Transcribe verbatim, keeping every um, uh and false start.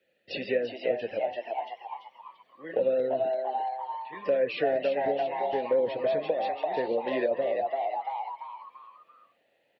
期间我这才发现，我们在试验当中并没有什么声爆，这个我们意料到了。